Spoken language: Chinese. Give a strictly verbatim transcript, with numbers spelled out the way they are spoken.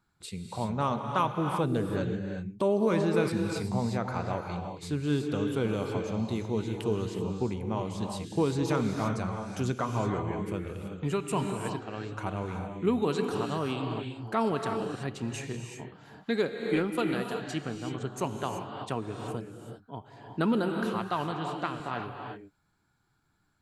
情况，那大部分的人都会是在什么情况下卡到阴？是不是得罪了好兄弟，或者是做了什么不礼貌的事情，或者是像你刚刚讲，就是刚好有缘分而已？你说撞鬼还是卡到阴？卡到阴。如果是卡到阴，刚刚我讲的不太精确哦。那个缘分来讲，基本上都是撞到了叫缘分哦，能不能卡到那就是大大有